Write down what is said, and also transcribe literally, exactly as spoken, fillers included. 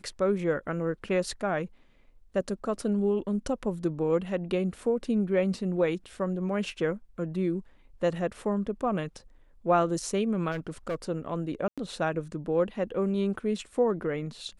exposure under a clear sky, that the cotton wool on top of the board had gained fourteen grains in weight from the moisture or dew that had formed upon it, while the same amount of cotton on the other side of the board had only increased four grains.